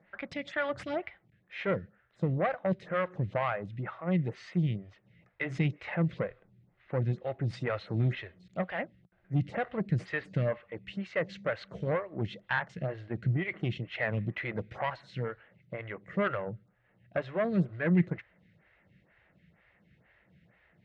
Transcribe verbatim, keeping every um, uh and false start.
architecture looks like? Sure. So what Altera provides behind the scenes is a template for these OpenCL solutions. Okay. The template consists of a P C I Express core, which acts as the communication channel between the processor and your kernel, as well as memory control.